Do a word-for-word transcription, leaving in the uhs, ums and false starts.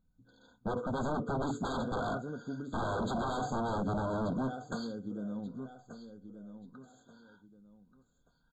Vai ficar fazendo publicidade pra de graça a minha vida, não. De graça a minha vida, não. De graça a minha vida, não.